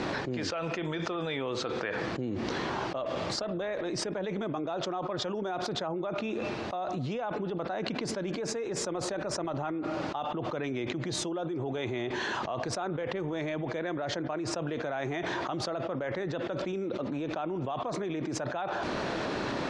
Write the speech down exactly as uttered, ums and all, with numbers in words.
किसान के मित्र नहीं हो सकते। आ, सर मैं इससे पहले कि मैं बंगाल चुनाव पर चलूं, मैं आपसे चाहूंगा कि आ, ये आप मुझे बताएं कि किस तरीके से इस समस्या का समाधान आप लोग करेंगे, क्योंकि सोलह दिन हो गए हैं, आ, किसान बैठे हुए हैं, वो कह रहे हैं हम राशन पानी सब लेकर आए हैं, हम सड़क पर बैठे, जब तक तीन ये कानून वापस नहीं लेती सरकार